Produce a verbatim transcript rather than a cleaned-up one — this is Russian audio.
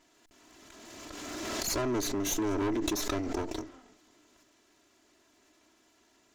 Самые смешные ролики с компотом.